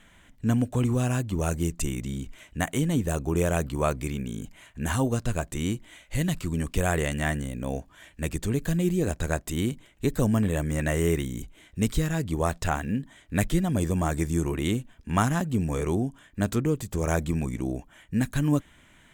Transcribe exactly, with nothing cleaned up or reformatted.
na mũkori wa rangi wa gĩtĩri na ĩna ithangũ rĩa rangi wa ngirini, na hau gatagatĩ hena kĩgunyũ kĩrarĩa nyanya ĩno na gĩtũrĩkanĩirie gatagatĩ gĩkaumanĩrĩra mĩena yerĩ. Nĩ kĩa rangi wa tan na kĩna maitho ma gĩthiũrũrĩ ma rangi mwerũ na tũndoti twa rangi mũirũ na kanua